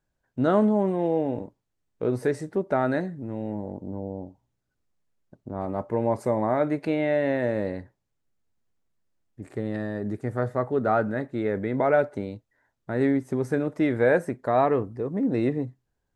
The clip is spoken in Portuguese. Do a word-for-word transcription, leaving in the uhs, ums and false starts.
Não, no, no- eu não sei se tu tá, né? No, no, na, na promoção lá de quem é, de quem é, de quem faz faculdade, né? Que é bem baratinho. Mas se você não tivesse, caro, Deus me livre.